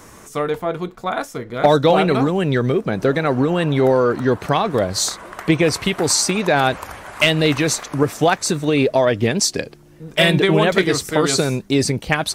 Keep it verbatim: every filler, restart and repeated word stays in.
Certified Hood Classic, guys. Are going Platinum? to ruin your movement. They're going to ruin your your progress because people see that and they just reflexively are against it. And, and whenever this person is encapsulated